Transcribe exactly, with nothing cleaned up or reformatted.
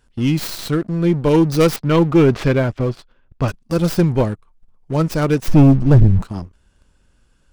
"He certainly bodes us no good," said Athos. "But let us embark. Once out at sea, let him come."